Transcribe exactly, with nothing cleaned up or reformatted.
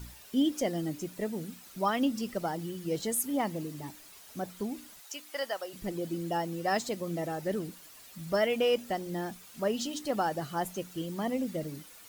ಈ ಚಲನಚಿತ್ರವು ವಾಣಿಜ್ಯಿಕವಾಗಿ ಯಶಸ್ವಿಯಾಗಲಿಲ್ಲ ಮತ್ತು ಚಿತ್ರದ ವೈಫಲ್ಯದಿಂದ ನಿರಾಶೆಗೊಂಡರಾದರೂ ಬರ್ಡೆ ತನ್ನ ವೈಶಿಷ್ಟ್ಯವಾದ ಹಾಸ್ಯಕ್ಕೆ ಮರಳಿದರು.